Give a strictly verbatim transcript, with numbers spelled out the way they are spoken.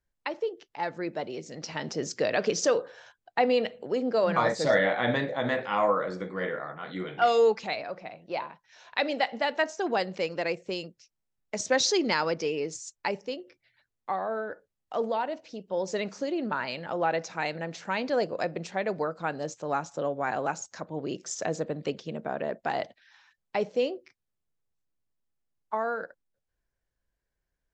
I think everybody's intent is good. Okay, so I mean, we can go in. Oh, sorry, I meant I meant our as the greater R, not you and me. Okay, okay, yeah. I mean that that that's the one thing that I think, especially nowadays, I think our a lot of people's, and including mine, a lot of time, and I'm trying to like, I've been trying to work on this the last little while, last couple of weeks as I've been thinking about it. But I think our